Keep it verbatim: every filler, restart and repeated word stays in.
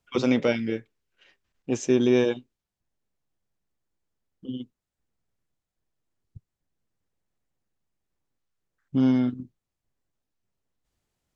सोच नहीं पाएंगे, इसीलिए। हम्म। हम्म।